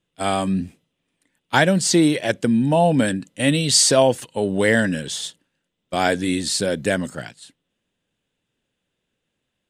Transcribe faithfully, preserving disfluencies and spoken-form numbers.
Um, I don't see at the moment any self-awareness by these uh, Democrats.